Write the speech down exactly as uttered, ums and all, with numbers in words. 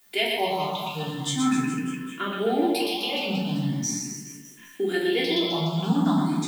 deaf-or-hard-of-hearing children are born to caring parents who have little or no knowledge